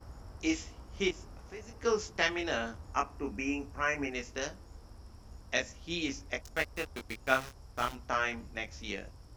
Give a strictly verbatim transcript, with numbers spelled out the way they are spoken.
Is his physical stamina up to being prime minister, as he is expected to become sometime next year?